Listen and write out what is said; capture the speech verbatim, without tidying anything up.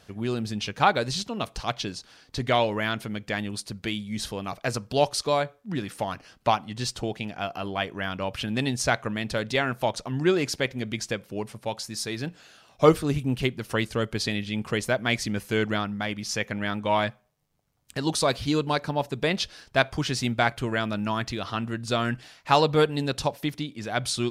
Williams in Chicago, there's just not enough touches to go around for McDaniels to be useful enough. As a blocks guy, really fine, but you're just talking a, a late round option. And then in Sacramento, De'Aaron Fox, I'm really expecting a big step forward for Fox this season. Hopefully he can keep the free throw percentage increase. That makes him a third round, maybe second round guy. It looks like Hield might come off the bench. That pushes him back to around the ninety, one hundred zone. Halliburton in the top fifty is absolutely